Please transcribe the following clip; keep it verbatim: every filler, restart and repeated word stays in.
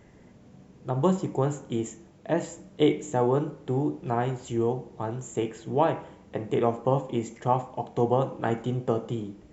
number sequence is S eight seven two nine zero one six Y and date of birth is twelve October nineteen thirty